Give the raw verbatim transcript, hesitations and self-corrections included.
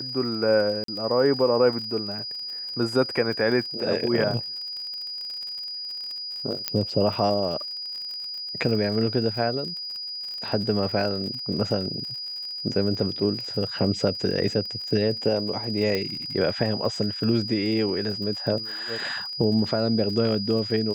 يدوا ال- القرايب والقرايب يدوا لنا يعني، بالذات كانت عيلة ابويا يعني. احنا بصراحة كانوا بيعملوا كده فعلا، لحد ما فعلا مثلا زي ما انت بتقول في خمسة ابتدائي ستة ابتدائي انت الواحد ي- يبقى فاهم اصلا الفلوس دي ايه وايه لازمتها، بالظبط. وهم فعلا بياخدوها يودوها فين